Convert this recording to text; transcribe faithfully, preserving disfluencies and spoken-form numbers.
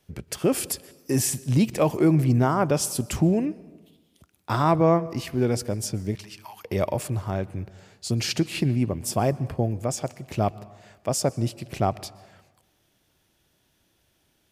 betrifft. Es liegt auch irgendwie nahe, das zu tun, aber ich würde das Ganze wirklich auch eher offen halten. So ein Stückchen wie beim zweiten Punkt, was hat geklappt, was hat nicht geklappt.